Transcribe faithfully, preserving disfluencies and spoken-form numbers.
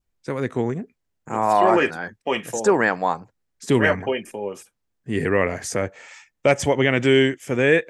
Is that what they're calling it? Oh, surely it's point four. It's still round one. Still round, round point four. Yeah, righto. So that's what we're going to do for there.